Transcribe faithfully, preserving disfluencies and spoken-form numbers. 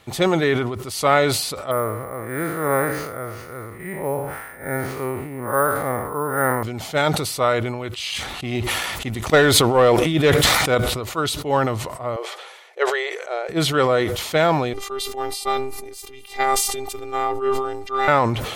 intimidated with the size of infanticide, in which he he declares a royal edict that the firstborn of, of every uh, Israelite family, the firstborn son, needs to be cast into the Nile River and drowned.